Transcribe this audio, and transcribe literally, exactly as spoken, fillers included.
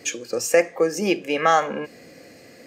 Se è così vi mando